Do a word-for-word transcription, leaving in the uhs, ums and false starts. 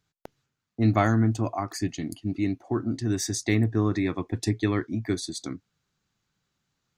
Environmental oxygen can be important to the sustainability of a particular ecosystem.